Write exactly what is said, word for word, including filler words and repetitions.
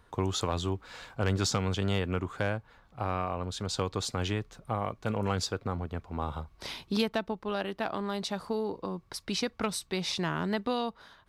úkolů svazu. A není to samozřejmě jednoduché, ale musíme se o to snažit a ten online svět nám hodně pomáhá. Je ta popularita online šachu spíše prospěšná, nebo